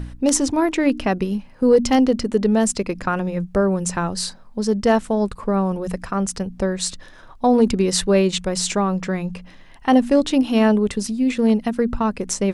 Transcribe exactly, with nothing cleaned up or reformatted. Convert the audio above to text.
Missus Marjorie Kebby, who attended to the domestic economy of Berwin's house, was a deaf old crone with a constant thirst, only to be assuaged by strong drink, and a filching hand which was usually in every pocket save